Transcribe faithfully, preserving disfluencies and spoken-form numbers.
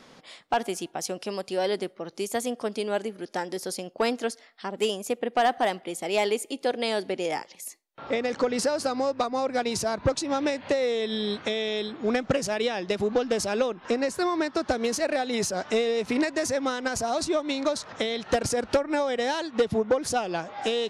Participación que motiva a los deportistas en continuar disfrutando estos encuentros. Jardín se prepara para empresariales y torneos veredales. En el Coliseo estamos, vamos a organizar próximamente el, el, un empresarial de fútbol de salón. En este momento también se realiza eh, fines de semana, sábados y domingos, el tercer torneo veredal de fútbol sala, eh,